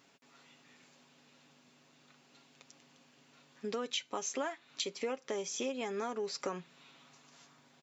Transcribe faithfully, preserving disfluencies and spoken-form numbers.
дочь посла четвертая серия на русском